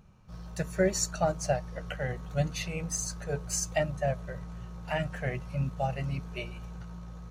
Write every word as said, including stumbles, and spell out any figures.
The first contact occurred when James Cook's "Endeavour" anchored in Botany Bay.